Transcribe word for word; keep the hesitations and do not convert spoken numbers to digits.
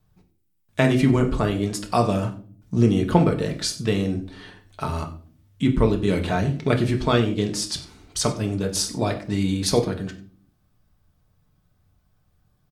And if you weren't playing against other linear combo decks, then uh, you'd probably be okay. Like if you're playing against something that's like the Soul Token